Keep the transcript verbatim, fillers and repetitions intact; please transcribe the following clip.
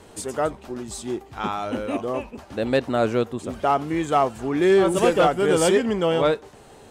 cinquante policiers. Ah, euh, donc, des maîtres nageurs, tout ça. Tu t'amuses à voler. Ah, ça va, tu as fait de la guide, mine de rien. Ouais.